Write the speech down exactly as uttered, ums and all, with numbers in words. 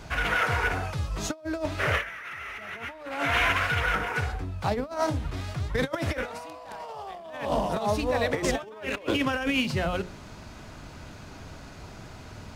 Solo. Se acomoda. Ahí va. Pero ves que Rosita. Oh, Rosita le mete la mano. ¡Qué maravilla!